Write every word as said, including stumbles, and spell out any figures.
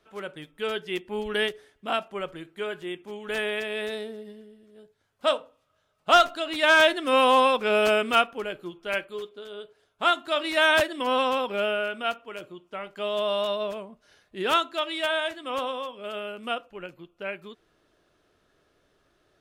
Pour la plus que des poulets, ma pour la plus que des poulets. Oh, encore il y a une mort, ma pour la coûte à coûte. Encore il y a une mort, ma pour la coûte encore. Et encore il y a une mort, ma pour la coûte à coûte.